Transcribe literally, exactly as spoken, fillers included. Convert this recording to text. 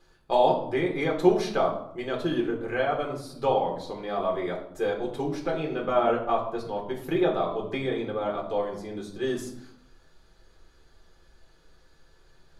Ja, det är torsdag, miniatyrrävens dag som ni alla vet. Och torsdag innebär att det snart blir fredag och det innebär att Dagens Industris